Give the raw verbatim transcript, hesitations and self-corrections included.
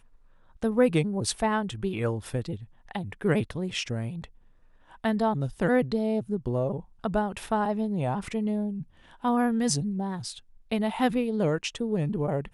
The rigging was found to be ill-fitted and greatly strained, and on the third day of the blow, about five in the afternoon, our mizzen-mast, in a heavy lurch to windward,